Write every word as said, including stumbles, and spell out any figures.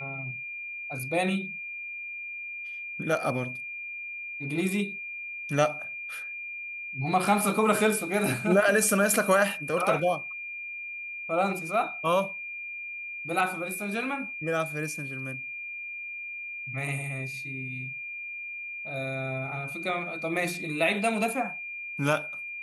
آه، اسباني. لا برضه. انجليزي. لا. هما الخمسه الكبرى خلصوا كده. لا لسه ناقص لك واحد، انت قلت آه، اربعه. فرنسي صح. اه. بيلعب في باريس سان جيرمان. بيلعب في باريس سان جيرمان. ماشي. آه على فكره، طب ماشي، اللعيب ده مدافع. لا.